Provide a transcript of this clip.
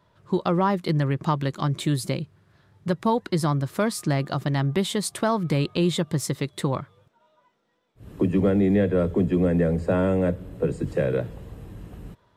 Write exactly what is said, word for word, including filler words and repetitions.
who arrived in the Republic on Tuesday. The Pope is on the first leg of an ambitious twelve-day Asia-Pacific tour. Kunjungan ini adalah kunjungan yang sangat bersejarah.